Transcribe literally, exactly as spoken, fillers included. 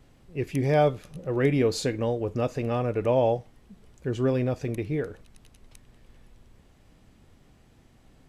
if you have a radio signal with nothing on it at all, there's really nothing to hear.